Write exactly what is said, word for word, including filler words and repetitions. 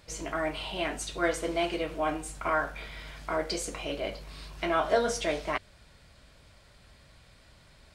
are enhanced, whereas the negative ones are, are dissipated. And I'll illustrate that.